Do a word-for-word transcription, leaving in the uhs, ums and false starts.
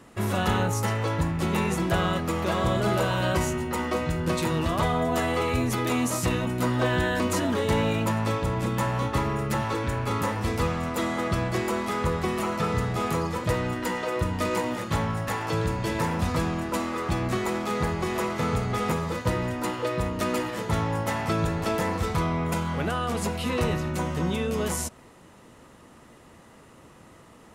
Fast, he's not gonna last, but you'll always be Superman to me. When I was a kid and you were